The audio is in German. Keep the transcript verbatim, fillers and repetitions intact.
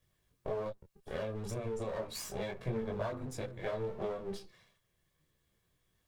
Und äh, wir sind so aufs äh, Pinnacle Market Set gegangen und